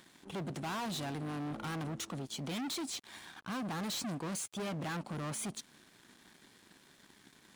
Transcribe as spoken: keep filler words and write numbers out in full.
Klub dva želim vam Ana Vučković-Denčić, a današnji gost je Branko Rosić.